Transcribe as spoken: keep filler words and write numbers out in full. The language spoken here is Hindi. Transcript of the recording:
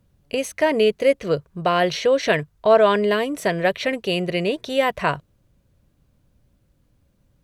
इसका नेतृत्व बाल शोषण और ऑनलाइन संरक्षण केंद्र ने किया था।